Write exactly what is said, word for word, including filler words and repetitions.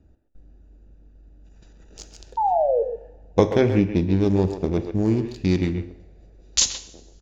покажите девяносто восьмую серию